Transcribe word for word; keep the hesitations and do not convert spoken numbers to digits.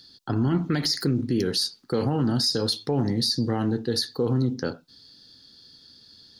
Among Mexican beers, Corona sells ponies branded as Coronita.